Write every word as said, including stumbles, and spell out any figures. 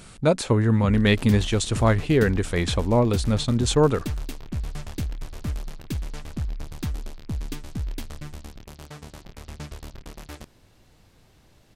That's how your money making is justified here in the face of lawlessness and disorder.